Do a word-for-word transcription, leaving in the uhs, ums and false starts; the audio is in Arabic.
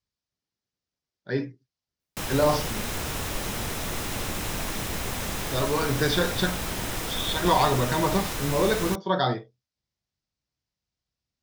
أي الأصلي. طب أنت شك شك شكله عاجبك، أمّا تف أمّا أقول لك يبقى تروح تتفرّج عليه.